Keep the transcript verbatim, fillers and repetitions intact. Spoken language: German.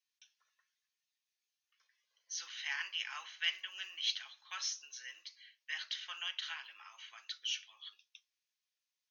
Sofern die Aufwendungen nicht auch Kosten sind, wird von neutralem Aufwand gesprochen.